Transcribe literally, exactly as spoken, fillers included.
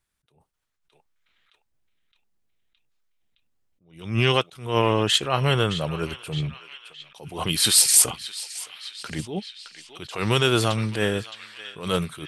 뭐 육류 같은 거 싫어하면은 아무래도 좀 거부감이 있을 수 있어. 그리고 그 젊은 애들 상대로는 그